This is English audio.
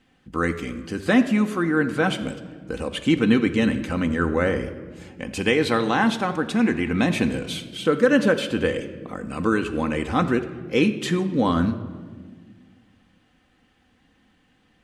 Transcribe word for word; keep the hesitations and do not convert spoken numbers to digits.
Breaking to thank you for your investment that helps keep a new beginning coming your way. And today is our last opportunity to mention this, so get in touch today. Our number is one eight hundred, eight two one